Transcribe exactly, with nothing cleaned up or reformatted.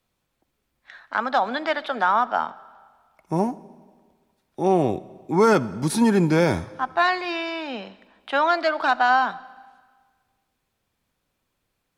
아무도 없는 데로 좀 나와봐. 어? 어, 왜? 무슨 일인데? 아, 빨리. 조용한 데로 가봐.